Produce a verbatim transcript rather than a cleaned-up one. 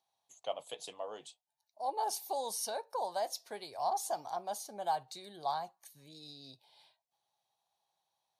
kind of fits in my route. Almost full circle. That's pretty awesome. I must admit, I do like the